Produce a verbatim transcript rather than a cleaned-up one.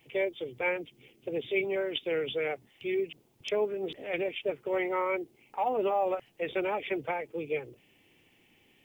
kids and bands for the seniors. There's a huge children's initiative going on. All in all, it's an action-packed weekend.